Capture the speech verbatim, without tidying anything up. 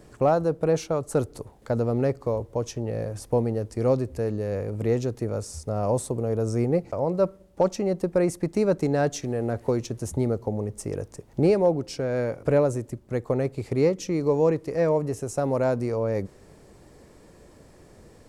Vlada je prešao crtu. Kada vam neko počinje spominjati roditelje, vrijeđati vas na osobnoj razini, onda počinjete preispitivati načine na koji ćete s njime komunicirati. Nije moguće prelaziti preko nekih riječi i govoriti e, ovdje se samo radi o egu.